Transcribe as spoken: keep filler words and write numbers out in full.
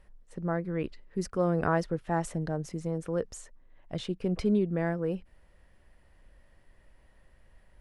said Marguerite, whose glowing eyes were fastened on Suzanne's lips, as she continued merrily,